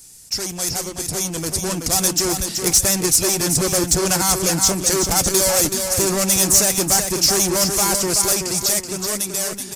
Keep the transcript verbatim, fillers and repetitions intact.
Three might have it between them. It's one Clonadduke, extend its lead into about two and a half lengths from two. Papagliori still running in second, back to three, run faster, slightly checked and running there.